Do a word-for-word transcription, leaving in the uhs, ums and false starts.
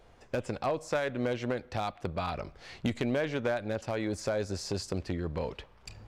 That's an outside measurement top to bottom. You can measure that, and that's how you would size the system to your boat.